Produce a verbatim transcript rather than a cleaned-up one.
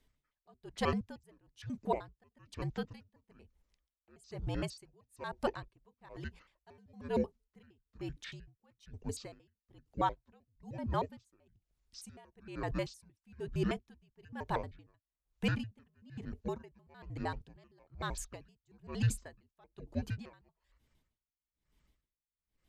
ottocento zero cinquanta trecentotrentatré. Sms, WhatsApp, anche vocali, al numero tre tre cinque cinque sei tre quattro due nove sei. Si apre adesso il filo diretto di Prima Pagina. Per intervenire, porre domande a Antonella Mascali, giornalista del Fatto Quotidiano,